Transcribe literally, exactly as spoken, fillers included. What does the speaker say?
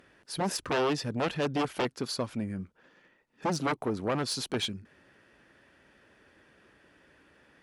Smith's praise had not had the effect of softening him. His look was one of suspicion.